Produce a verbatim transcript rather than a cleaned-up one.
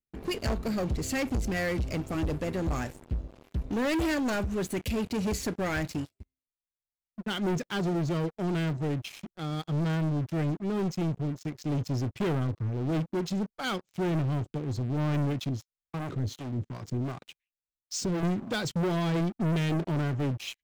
quit alcohol to save his marriage and find a better life. Learn how love was the key to his sobriety. That means, as a result, on average, uh, a man will drink nineteen point six litres of pure alcohol a week, which is about three and a half bottles of wine, which is unquestionably far too much. So that's why men, on average,